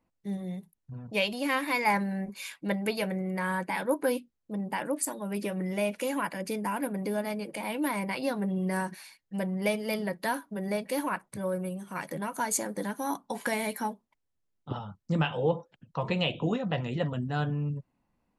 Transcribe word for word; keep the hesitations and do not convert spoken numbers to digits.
Ừm, Ừm. vậy đi ha, hay là mình bây giờ mình, à, tạo group đi, mình tạo group xong rồi bây giờ mình lên kế hoạch ở trên đó rồi mình đưa ra những cái mà nãy giờ mình, ờ, mình lên lên lịch đó, mình lên kế hoạch rồi mình hỏi tụi nó coi xem tụi nó có ok hay không. Ờ, nhưng mà ủa, còn cái ngày cuối á, bạn nghĩ là mình nên